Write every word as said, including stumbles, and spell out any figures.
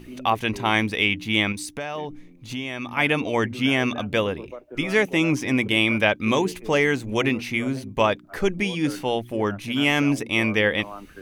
oftentimes a G M spell, G M item, or G M ability. These are things in the game that most players wouldn't choose, but could be useful for G Ms and their... In-